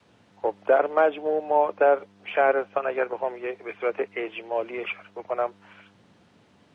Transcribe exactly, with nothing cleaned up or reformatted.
خب در مجموع ما در شهرستان اگر بخوام به صورت اجمالی اشاره بکنم